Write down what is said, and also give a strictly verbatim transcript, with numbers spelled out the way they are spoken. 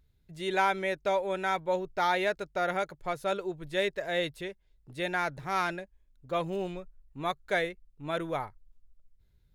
जिलामे तऽ ओना बहुतायत तरहक फसल उपजैत अछि जेना धान, गहुँम, मकै, मड़ुआ।